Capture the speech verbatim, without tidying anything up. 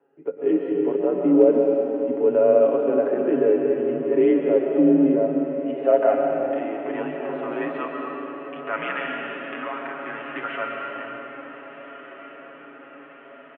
Es importante igual, tipo la, o sea, la gente le, le interesa, estudia y sacan eh, periodistas sobre eso, y también el, el básquet periodístico ya